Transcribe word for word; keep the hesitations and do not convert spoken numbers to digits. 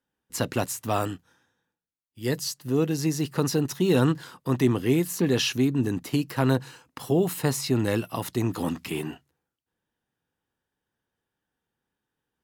zerplatzt waren. Jetzt würde sie sich konzentrieren und dem Rätsel der schwebenden Teekanne professionell auf den Grund gehen.